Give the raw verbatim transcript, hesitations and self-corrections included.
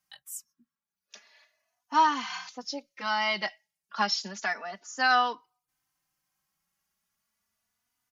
Ah, such a good question to start with. So